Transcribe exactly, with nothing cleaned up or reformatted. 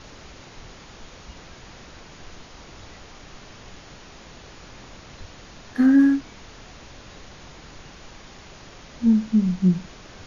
ああ、うんうんうん。